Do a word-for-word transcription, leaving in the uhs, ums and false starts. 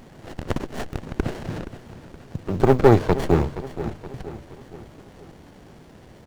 Другой хотим.